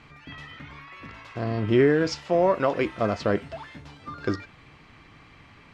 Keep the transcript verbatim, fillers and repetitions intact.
And here's four. No, wait. Oh, that's right. Because